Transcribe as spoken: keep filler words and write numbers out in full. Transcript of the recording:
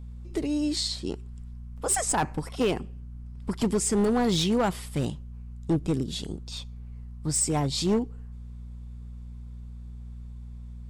triste. Você sabe por quê? Porque você não agiu a fé inteligente. Você agiu